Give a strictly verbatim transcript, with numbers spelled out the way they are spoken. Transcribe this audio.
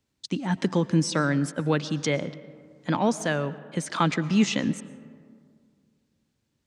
the ethical concerns of what he did, and also his contributions